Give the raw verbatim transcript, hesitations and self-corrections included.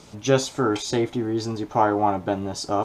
Just for safety reasons, you probably want to bend this up.